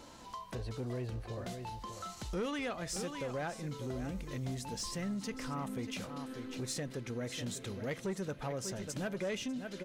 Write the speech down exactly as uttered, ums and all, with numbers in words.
There's a good reason for it. Reason for it. Earlier I set Earlier the route in BlueLink and used the Send to Car feature, which sent the directions directly to the Palisades navigation